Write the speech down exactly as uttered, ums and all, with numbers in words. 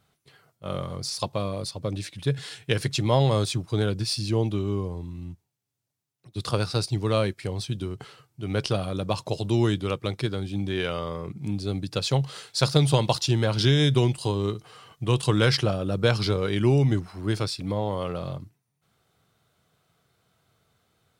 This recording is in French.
Euh, ce ne sera pas, sera pas en difficulté. Et effectivement, euh, si vous prenez la décision de, euh, de traverser à ce niveau-là et puis ensuite de, de mettre la, la barre cordeau et de la planquer dans une des, euh, une des habitations, certaines sont en partie immergées, d'autres, euh, d'autres lèchent la, la berge et l'eau, mais vous pouvez facilement euh, la...